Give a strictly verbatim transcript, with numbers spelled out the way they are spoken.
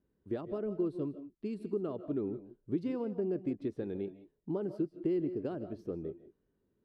వ్యాపారం కోసం తీసుకున్న అప్పును విజయవంతంగా తీర్చేశానని మనసు తేలికగా అనిపిస్తోంది.